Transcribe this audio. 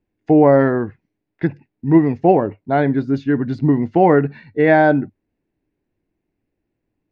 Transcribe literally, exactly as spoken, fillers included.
for moving forward, not even just this year, but just moving forward. And